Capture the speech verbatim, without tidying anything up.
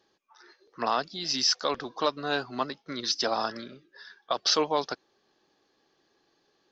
V mládí získal důkladné humanitní vzdělání a absolvoval také gymnázium.